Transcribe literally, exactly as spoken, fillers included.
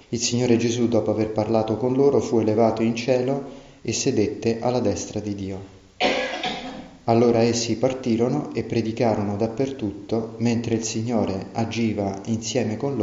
Il Signore Gesù, dopo aver parlato con loro, fu elevato in cielo e sedette alla destra di Dio. Allora essi partirono e predicarono dappertutto, mentre il Signore agiva insieme con loro